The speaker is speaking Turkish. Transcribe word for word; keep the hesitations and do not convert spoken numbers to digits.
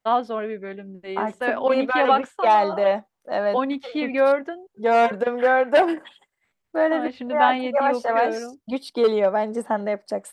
Daha zor bir bölümdeyiz. Ay, on ikiye baksana. Geldi. Evet. on ikiyi gördün. Gördüm gördüm. Böyle Ay, şimdi ben yediyi okuyorum. Yavaş güç geliyor. Bence sen de yapacaksın.